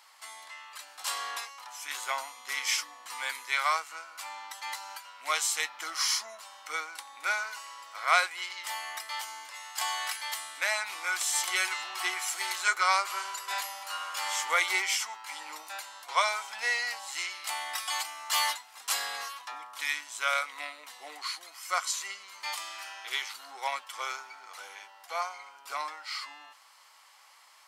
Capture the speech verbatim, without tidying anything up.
faisant des choux ou même des raveurs, moi cette choupe me ravit. Même si elle vous défrise grave, soyez choupinou, revenez-y. Goûtez à mon bon chou farci, et je vous rentrerai pas dans le chou.